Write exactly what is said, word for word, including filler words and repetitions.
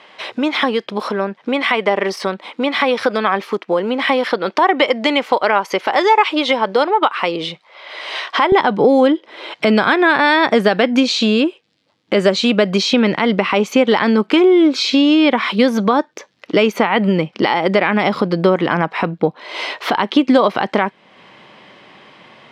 مين حيطبخ لهم؟ مين حيدرسهم؟ مين حياخدهم على الفوتبول؟ مين حياخدهم؟ طربق الدنيا فوق راسي. فإذا رح يجي هالدور ما بقى حيجي. هلأ بقول إنه أنا إذا بدي شي إذا شي بدي شي من قلبي حيصير، لأنه كل شي رح يزبط ليساعدني لأقدر أنا أخد الدور اللي أنا بحبه. فأكيد law of attraction